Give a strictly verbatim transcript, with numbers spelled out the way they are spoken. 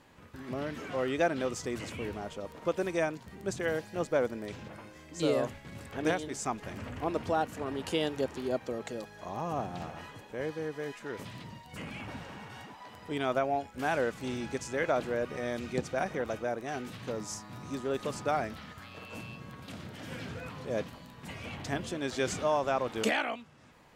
learn, or you got to know the stages for your matchup. But then again, Mister Eric knows better than me. So yeah. I there mean, has to be something. On the platform, you can get the up throw kill. Ah, very, very, very true. Well, you know, that won't matter if he gets his air dodge red and gets back here like that again, because he's really close to dying. Yeah, tension is just, oh, that'll do it. Get him!